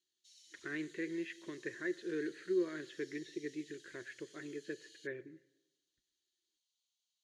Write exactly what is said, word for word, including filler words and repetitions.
Rein technisch konnte Heizöl früher als vergünstiger Dieselkraftstoff eingesetzt werden.